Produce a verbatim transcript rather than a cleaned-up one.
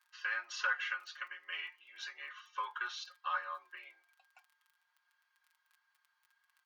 Thin sections can be made using a focused ion beam.